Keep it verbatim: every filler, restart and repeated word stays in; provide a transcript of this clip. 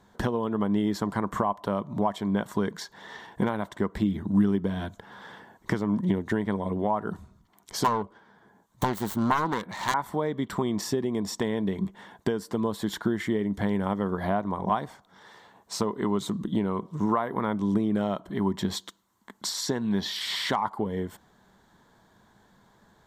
pillow under my knee, so I'm kind of propped up watching Netflix, and I'd have to go pee really bad because I'm, you know, drinking a lot of water. So there's this moment halfway between sitting and standing that's the most excruciating pain I've ever had in my life. So it was, you know, right when I'd lean up, it would just send this shockwave.